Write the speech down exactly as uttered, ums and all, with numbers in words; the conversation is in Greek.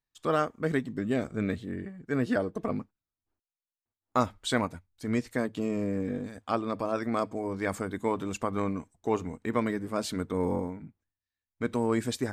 Τώρα μέχρι εκεί, παιδιά, δεν έχει, δεν έχει άλλο το πράγμα. Α, ψέματα. Θυμήθηκα και άλλο ένα παράδειγμα από διαφορετικό τέλος πάντων κόσμο. Είπαμε για τη φάση με το, με το ηφαιστειακό